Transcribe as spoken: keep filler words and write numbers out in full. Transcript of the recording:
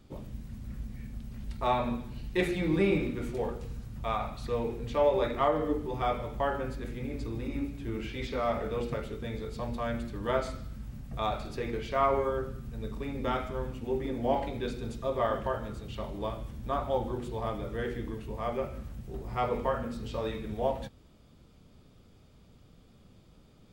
Um, if you leave before, uh, so inshallah, like our group will have apartments if you need to leave to shisha or those types of things, that sometimes to rest, uh, to take a shower, in the clean bathrooms, we'll be in walking distance of our apartments, inshallah. Not all groups will have that, very few groups will have that. We'll have apartments, inshallah, you can walk to.